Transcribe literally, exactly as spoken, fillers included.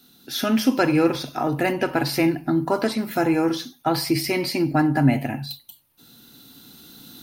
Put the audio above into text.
Són superiors al trenta per cent en cotes inferiors als sis-cents cinquanta metres.